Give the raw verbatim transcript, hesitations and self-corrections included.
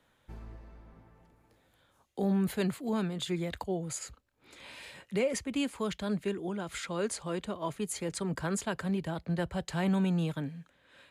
Um fünf Uhr mit Juliette Groß. Der S P D-Vorstand will Olaf Scholz heute offiziell zum Kanzlerkandidaten der Partei nominieren.